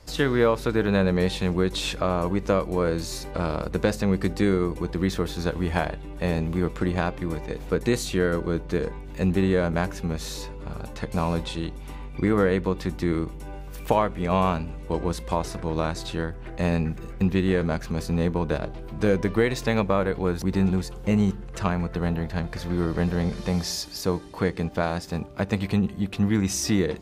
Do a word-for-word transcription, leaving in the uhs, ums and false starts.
This year we also did an animation which uh, we thought was uh, the best thing we could do with the resources that we had, and we were pretty happy with it. But this year with the NVIDIA Maximus uh, technology, we were able to do far beyond what was possible last year, and NVIDIA Maximus enabled that. The, the greatest thing about it was we didn't lose any time with the rendering time because we were rendering things so quick and fast, and I think you can, you can really see it.